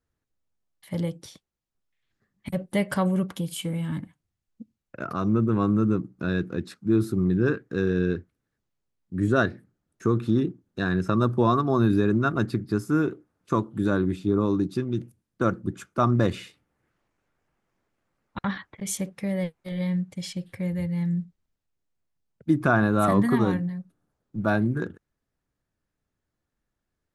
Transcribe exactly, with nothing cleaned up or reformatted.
Felek. Hep de kavurup geçiyor yani. E, anladım anladım. Evet açıklıyorsun bir de. E, güzel. Çok iyi. Yani sana puanım on üzerinden açıkçası çok güzel bir şiir olduğu için bir dört buçuktan beş. Ah, teşekkür ederim. Teşekkür ederim. Bir tane daha Sende oku ne da var ne yok? ben de